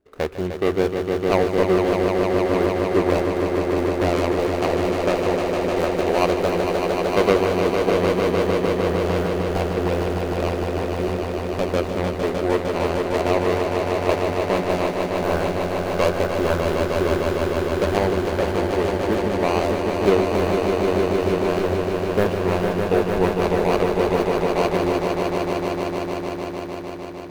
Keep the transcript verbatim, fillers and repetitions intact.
Cartoon Corbett,